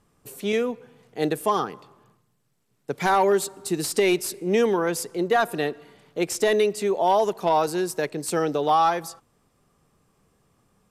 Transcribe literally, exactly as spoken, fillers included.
few and defined. The powers to the states numerous, indefinite, extending to all the causes that concern the lives